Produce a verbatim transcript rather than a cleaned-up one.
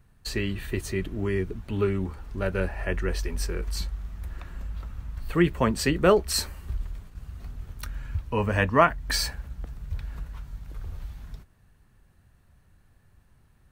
See fitted with blue leather headrest inserts. Three-point seat belts, overhead racks,